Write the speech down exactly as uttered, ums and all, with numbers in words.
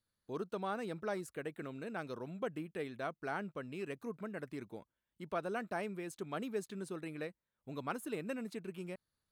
பொருத்தமான எம்ப்ளாயீஸ் கிடைக்கணும்னு நாங்க ரொம்ப டீடெயில்டா பிளான் பண்ணி ரெக்ரூட்மென்ட் நடத்திருக்கோம், இப்ப அதெல்லாம் டைம் வேஸ்ட், மனி வேஸ்ட்னு சொல்றீங்களே, உங்க மனசுல என்ன நனைச்சுட்டு இருக்கீங்க?